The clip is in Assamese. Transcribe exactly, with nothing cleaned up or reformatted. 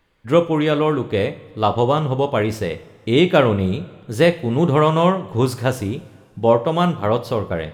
ক্ষুদ্ৰ পৰিয়ালৰ লোকে লাভৱান হ'ব পাৰিছে এই কাৰণেই যে কোনো ধৰণৰ ঘোচ-ঘাচি বৰ্তমান ভাৰত চৰকাৰে